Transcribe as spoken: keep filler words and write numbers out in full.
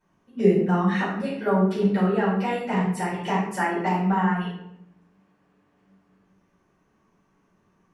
元朗合益路見到有雞蛋仔格仔餅賣